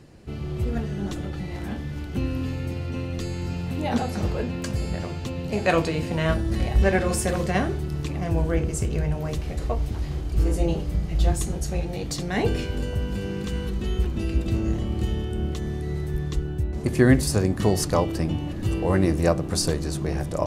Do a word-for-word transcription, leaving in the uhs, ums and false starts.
Even if another look in there. Yeah, that's all good. I think that'll, I think that'll do for now. Yeah. Let it all settle down, yeah. And we'll revisit you in a week if there's any adjustments we need to make. If you're interested in cool sculpting or any of the other procedures we have to offer,